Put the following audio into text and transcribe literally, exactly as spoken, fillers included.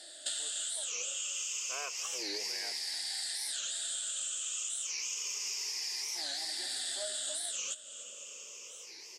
That's cool, man.